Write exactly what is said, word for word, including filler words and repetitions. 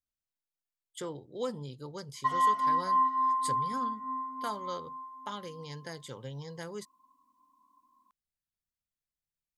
就问你一个问题，就是说台湾怎么样到了八零年代、九零年代，为